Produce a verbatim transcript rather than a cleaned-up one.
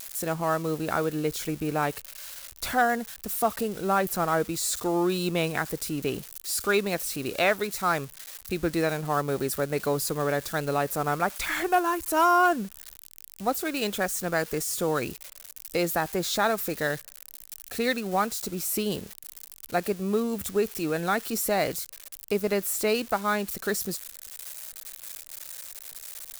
in a horror movie, I would literally be like, turn the fucking lights on. I would be screaming at the T V. Screaming at the T V. Every time people do that in horror movies, when they go somewhere without turning the lights on, I'm like, turn the lights on. What's really interesting about this story is that this shadow figure clearly wanted to be seen. Like, it moved with you. And like you said, if it had stayed behind the Christmas